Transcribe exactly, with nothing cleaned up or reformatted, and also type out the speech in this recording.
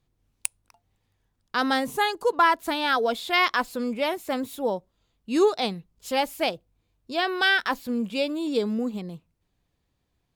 Amansan Kubatan a wɔhwɛ asomdwoe nsɛm so wɔ U N kyerɛ sɛ yɛmma asomdwoe nyi yɛn mu hene.